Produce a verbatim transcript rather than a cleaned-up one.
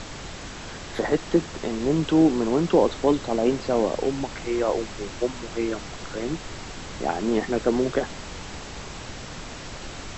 في حتة ان انتوا من وانتوا اطفال طالعين سوا، امك هي امه وامه هي امك، فاهم؟ يعني احنا كان ممكن